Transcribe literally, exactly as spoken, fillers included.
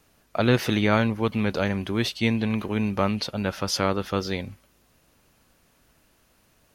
Alle Filialen wurden mit einem durchgehenden grünen Band an der Fassade versehen.